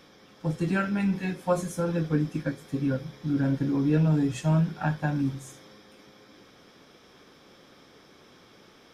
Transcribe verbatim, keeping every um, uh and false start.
Posteriormente fue asesor de política exterior durante el gobierno de John Atta Mills.